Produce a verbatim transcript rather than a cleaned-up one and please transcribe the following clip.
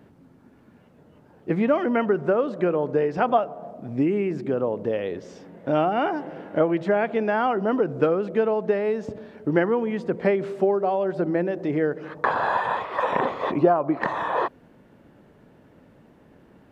If you don't remember those good old days, how about these good old days? Huh? Are we tracking now? Remember those good old days? Remember when we used to pay four dollars a minute to hear, yeah, it'll be...